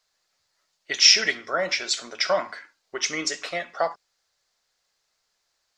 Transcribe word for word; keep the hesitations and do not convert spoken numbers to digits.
It's shooting branches from the trunk, which means it can't properly